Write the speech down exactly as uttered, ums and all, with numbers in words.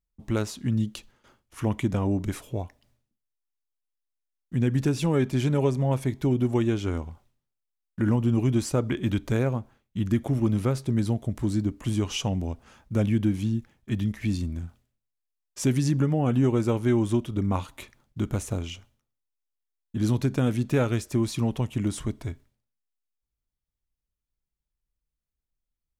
place unique, flanquée d'un haut beffroi. Une habitation a été généreusement affectée aux deux voyageurs. Le long d'une rue de sable et de terre, ils découvrent une vaste maison composée de plusieurs chambres, d'un lieu de vie et d'une cuisine. C'est visiblement un lieu réservé aux hôtes de marque, de passage. Ils ont été invités à rester aussi longtemps qu'ils le souhaitaient.